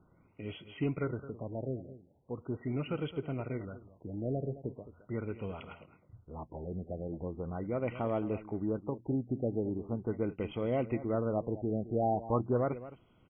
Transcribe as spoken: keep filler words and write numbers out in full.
es siempre respetar las reglas, porque si no se respetan las reglas, quien no las respeta pierde toda razón. La polémica del dos de mayo ha dejado al descubierto críticas de dirigentes del P S O E al titular de la presidencia por llevar